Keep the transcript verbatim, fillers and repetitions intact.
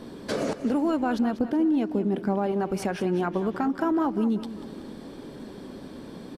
Другое важное пытанне, якое меркавалі на пасяджэнні аблвыканкама, вынікі